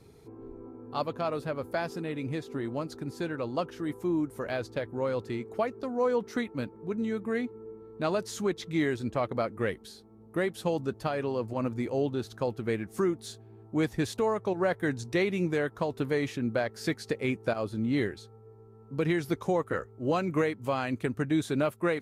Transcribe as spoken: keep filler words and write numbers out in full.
Avocados have a fascinating history, once considered a luxury food for Aztec royalty. Quite the royal treatment, wouldn't you agree? Now let's switch gears and talk about grapes. Grapes hold the title of one of the oldest cultivated fruits, with historical records dating their cultivation back six to eight thousand years. But here's the corker. One grapevine can produce enough grapes